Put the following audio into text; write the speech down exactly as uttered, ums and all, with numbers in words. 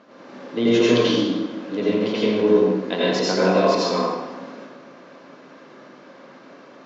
Lee Chun-Ki, Lim Kim-Boon, and Iskandar Islam.